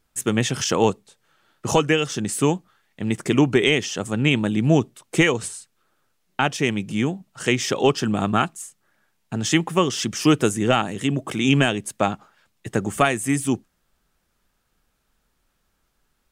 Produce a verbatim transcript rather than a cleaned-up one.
במשך שעות. בכל דרך שניסו, הם נתקלו באש, אבנים, אלימות, כאוס. עד שהם הגיעו, אחרי שעות של מאמץ, אנשים כבר שיבשו את הזירה, הרימו קליעים מהרצפה, את הגופה הזיזו.